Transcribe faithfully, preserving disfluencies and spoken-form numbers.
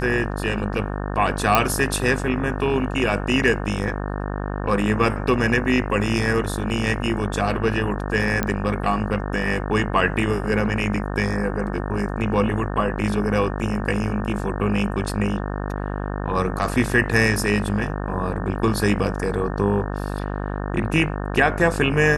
से मतलब चार से छह फिल्में तो उनकी आती ही रहती हैं। और ये बात तो मैंने भी पढ़ी है और सुनी है कि वो चार बजे उठते हैं, दिन भर काम करते हैं, कोई पार्टी वगैरह में नहीं दिखते हैं। अगर देखो इतनी बॉलीवुड पार्टीज वगैरह होती हैं, कहीं उनकी फोटो नहीं, कुछ नहीं, और काफी फिट है इस एज में। और बिल्कुल सही बात कह रहे हो। तो इनकी क्या क्या फिल्में